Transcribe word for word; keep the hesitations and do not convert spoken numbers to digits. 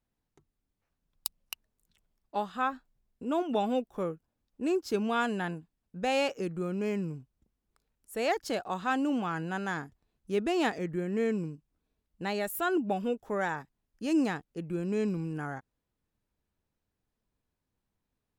ɔha no mbɔho kor ne nkyɛmu anan bɛyɛ aduonu enum. Sɛ yɛkyɛ ɔha no mu anan a, yebenya aduonu enum, na yɛsan bɔ ho kor a, yenya aduonu enum nara.